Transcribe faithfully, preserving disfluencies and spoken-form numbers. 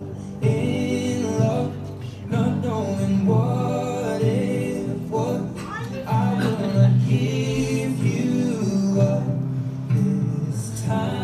In love, not knowing what if, what I wanna give you up this time.